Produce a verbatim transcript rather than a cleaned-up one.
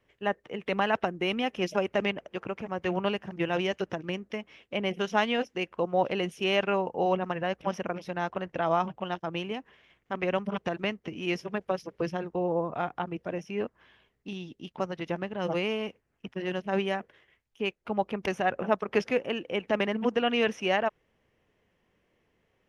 la- el tema de la pandemia, que eso ahí también yo creo que a más de uno le cambió la vida totalmente en esos años de cómo el encierro o la manera de cómo se relacionaba con el trabajo, con la familia, cambiaron brutalmente. Y eso me pasó pues algo a, a mi parecido. Y, y cuando yo ya me gradué, entonces yo no sabía que como que empezar, o sea, porque es que el, el, también el mood de la universidad era